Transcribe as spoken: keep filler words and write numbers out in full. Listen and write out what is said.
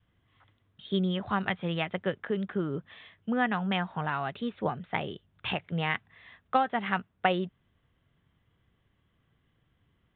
ทีนี้ความอัจฉริยะจะเกิดขึ้นคือเมื่อน้องแมวของเราอ่ะที่สวมใส่แท็กเนี้ยก็จะทำไป